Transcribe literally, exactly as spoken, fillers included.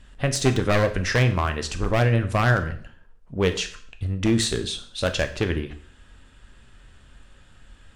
Hence, to develop and train mind is to provide an environment which induces such activity.